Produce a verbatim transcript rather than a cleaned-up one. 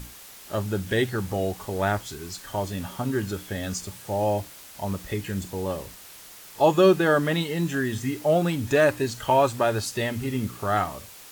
of the Baker Bowl collapses, causing hundreds of fans to fall on the patrons below. Although there are many injuries, the only death is caused by the stampeding crowd.